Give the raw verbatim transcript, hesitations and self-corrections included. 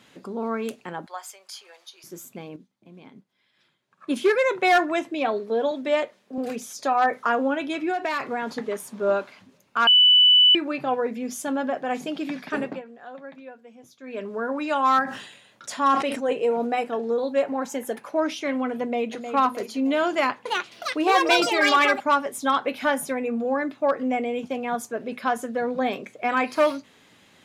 glory and a blessing to you in Jesus' name. Amen. If you're going to bear with me a little bit when we start, I want to give you a background to this book. I, every week I'll review some of it, but I think if you kind of get an overview of the history and where we are topically, it will make a little bit more sense. Of course, you're in one of the major, major prophets. Major, you know that we have major and minor prophets not because they're any more important than anything else, but because of their length. And I told